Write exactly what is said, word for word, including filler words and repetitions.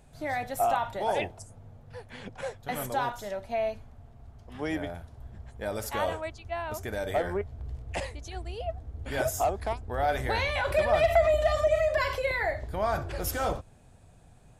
Here, I just stopped uh, it. I stopped it, okay? I'm leaving. Yeah. yeah, let's go. Adam, where'd you go? Let's get out of here. Did you leave? Yes. We're out of here. Wait, okay, Come wait on. for me. Don't leave me back here. Come on, let's go.